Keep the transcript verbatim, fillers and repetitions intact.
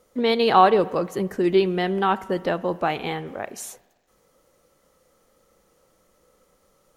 Many audiobooks, including Memnoch the Devil by Anne Rice.